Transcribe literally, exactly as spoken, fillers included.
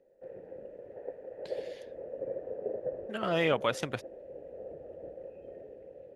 No, digo, pues siempre